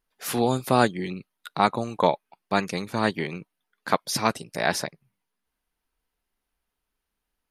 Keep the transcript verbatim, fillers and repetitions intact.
富安花園、亞公角、濱景花園及沙田第一城